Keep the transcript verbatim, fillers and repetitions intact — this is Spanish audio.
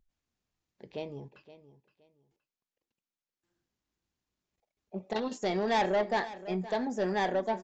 Pequeño. Estamos en una roca, estamos en una roca